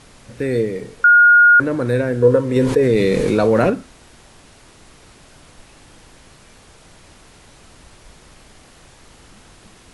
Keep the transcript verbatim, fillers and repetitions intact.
de buena manera en un ambiente laboral.